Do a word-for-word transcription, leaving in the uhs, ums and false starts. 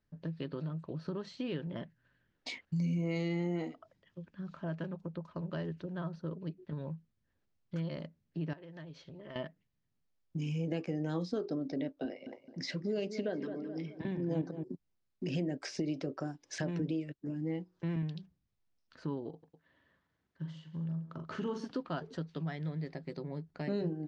だけど、なんか恐ろしいよね。ねえ。でもな、体のこと考えるとな、そう言ってもね、いられないしね。ねえ、だけど治そうと思ったらやっぱり食が一番だもんね。うんなんか変な薬とかサプリ薬がね。うん、そう。私もなんか黒酢とかちょっと前飲んでたけど、もう一回、うん